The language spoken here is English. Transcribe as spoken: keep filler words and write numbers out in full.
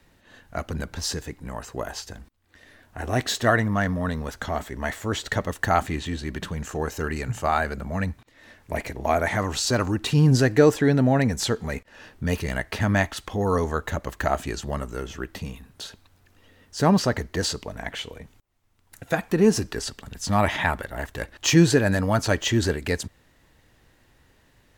up in the Pacific Northwest. And I like starting my morning with coffee. My first cup of coffee is usually between four thirty and five in the morning. Like it a lot. I have a set of routines I go through in the morning, and certainly making a Chemex pour-over cup of coffee is one of those routines. It's almost like a discipline, actually. In fact, it is a discipline. It's not a habit. I have to choose it, and then once I choose it, it gets